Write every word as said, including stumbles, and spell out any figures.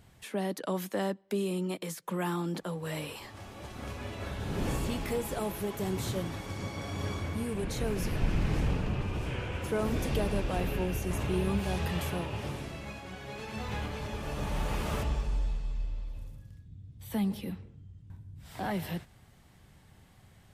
Shred of their being is ground away. Seekers of redemption, you were chosen. Thrown together by forces beyond their control. Thank you. I've had